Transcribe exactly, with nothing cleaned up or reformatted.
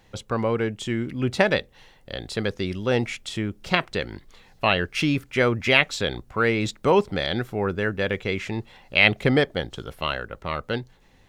was promoted to lieutenant and Timothy Lynch to captain. Fire Chief Joe Jackson praised both men for their dedication and commitment to the fire department.